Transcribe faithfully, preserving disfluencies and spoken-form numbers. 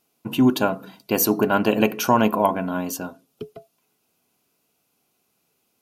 Computer, der sogenannte Electronic Organizer.